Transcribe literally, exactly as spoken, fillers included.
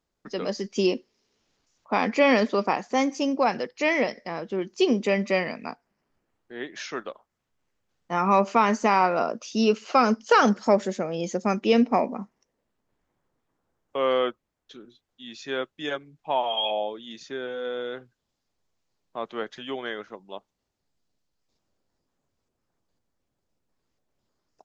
怎么是 T？ 看真人说法，三清观的真人，然后就是竞争真人嘛。诶，是的。然后放下了 T， 放藏炮是什么意思？放鞭炮吧。呃，就一些鞭炮，一些啊，对，这用那个什么了。